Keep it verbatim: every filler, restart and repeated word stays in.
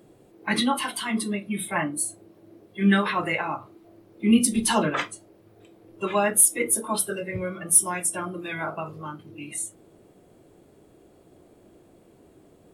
I do not have time to make new friends. You know how they are. You need to be tolerant. The word spits across the living room and slides down the mirror above the mantelpiece.